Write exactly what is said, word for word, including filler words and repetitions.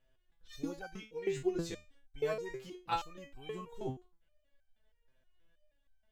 সোজাদি উনিশ বলেছেন, পেঁয়াজের কি আসলেই প্রয়োজন খুব?